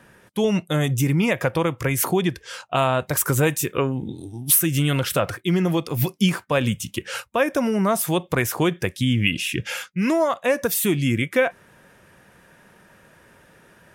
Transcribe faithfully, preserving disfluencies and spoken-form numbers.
том э, дерьме, которое происходит, э, так сказать, э, в Соединенных Штатах, именно вот в их политике. Поэтому у нас вот происходят такие вещи. Но это все лирика.